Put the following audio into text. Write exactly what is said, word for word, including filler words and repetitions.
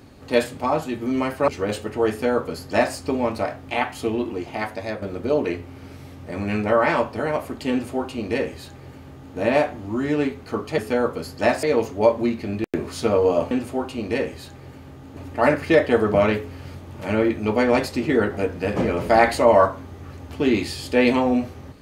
tested positive in my friend's respiratory therapist. That's the ones I absolutely have to have in the building. And when they're out, they're out for ten to fourteen days. That really curtails therapists. That scales what we can do. So uh, ten to fourteen days. I'm trying to protect everybody. I know you, nobody likes to hear it, but that, you know, the facts are, please stay home.